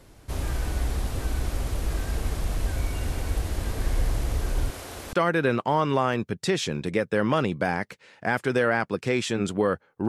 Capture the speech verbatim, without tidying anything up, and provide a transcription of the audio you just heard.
Started an online petition to get their money back after their applications were